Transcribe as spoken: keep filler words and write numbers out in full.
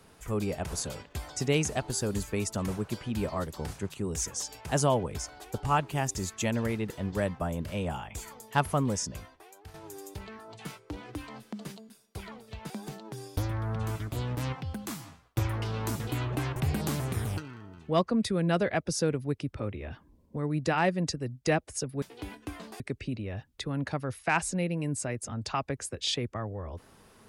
Podia episode. Today's episode is based on the Wikipedia article Draculisis. As always, the podcast is generated and read by an A I. Have fun listening. Welcome to another episode of Wikipodia, where we dive into the depths of Wikipedia to uncover fascinating insights on topics that shape our world.